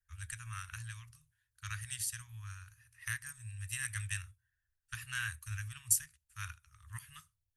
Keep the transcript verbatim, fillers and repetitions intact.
قبل كده مع اهلي برضه. كانوا رايحين يشتروا آه، حاجه من مدينه جنبنا، فاحنا كنا راكبين الموتوسيكل، فروحنا